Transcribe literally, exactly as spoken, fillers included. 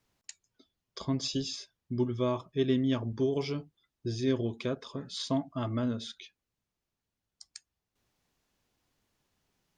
trente-six boulevard Elémir Bourges, zéro quatre, cent à Manosque